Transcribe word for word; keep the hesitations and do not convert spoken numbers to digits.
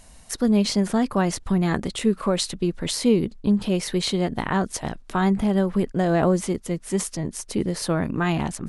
Explanations likewise point out the true course to be pursued, in case we should at the outset find that a Whitlow owes its existence to the Sorite miasm.